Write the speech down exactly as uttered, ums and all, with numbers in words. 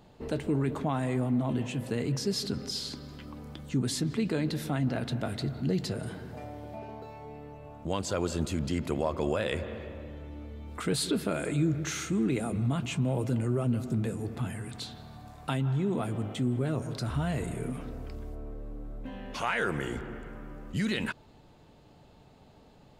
that will require your knowledge of their existence. You were simply going to find out about it later. Once I was in too deep to walk away. Christopher, you truly are much more than a run-of-the-mill pirate. I knew I would do well to hire you. Hire me? You didn't...